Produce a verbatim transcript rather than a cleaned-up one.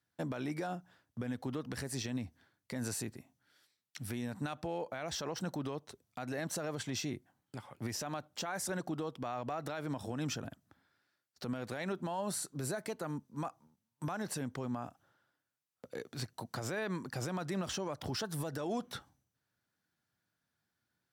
בליגה בנקודות בחצי שני, קנזס סיטי. והיא נתנה פה, היה לה שלוש נקודות עד לאמצע רבע שלישי. נכון. והיא שמה תשע עשרה נקודות בארבעה דרייבים האחרונים שלהם. זאת אומרת, ראינו את מאומס, וזה הקטע, מה, מה אני יוצא מפה עם ה... זה כזה, כזה מדהים לחשוב, התחושת ודאות,